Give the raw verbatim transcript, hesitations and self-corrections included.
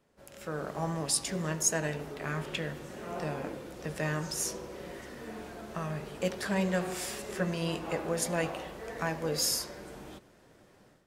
For almost two months that I looked after the, the vamps, uh, it kind of, for me, it was like I was